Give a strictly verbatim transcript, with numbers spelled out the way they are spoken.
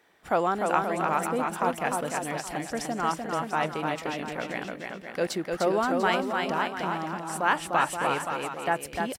Prolon is offering Boss Babe podcast listeners ten percent off their five-day nutrition program. Go to prolonlife.com slash bossbabe. That's P